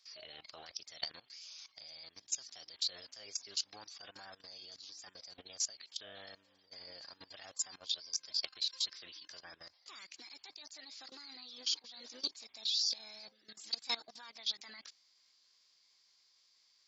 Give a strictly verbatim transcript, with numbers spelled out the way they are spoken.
połaci terenu. Co wtedy? Czy to jest już błąd formalny i odrzucamy ten wniosek, czy amelioracja może zostać jakoś przekwalifikowana? Tak, na etapie oceny formalnej już urzędnicy też zwracają uwagę, że dana